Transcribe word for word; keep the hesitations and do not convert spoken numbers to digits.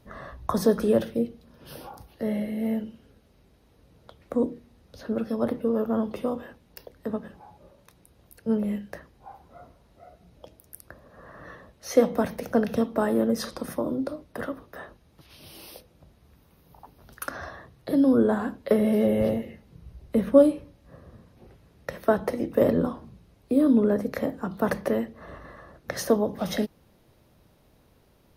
قصة يرفي boh, sembra che vuole piovere ma non piove e vabbè, niente. Sì, a parte i cani che abbaiano in sottofondo, però vabbè. E nulla, e, e voi che fate di bello? Io nulla di che, a parte che stavo facendo